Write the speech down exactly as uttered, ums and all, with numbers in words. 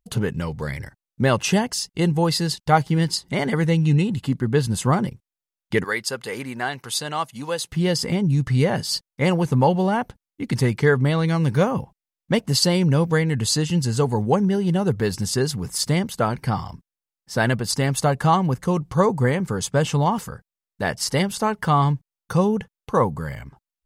ultimate no-brainer. Mail checks, invoices, documents, and everything you need to keep your business running. Get rates up to eighty-nine percent off U S P S and U P S. And with the mobile app, you can take care of mailing on the go. Make the same no-brainer decisions as over one million other businesses with Stamps dot com. Sign up at Stamps dot com with code PROGRAM for a special offer. That's Stamps dot com, code PROGRAM.